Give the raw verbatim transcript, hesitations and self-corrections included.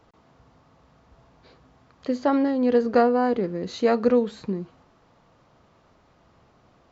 ты со мной не разговариваешь я грустный